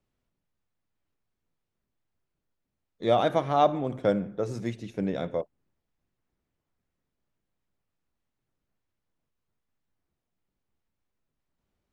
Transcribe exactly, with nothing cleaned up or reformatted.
Ja, einfach haben und können. Das ist wichtig, finde ich einfach.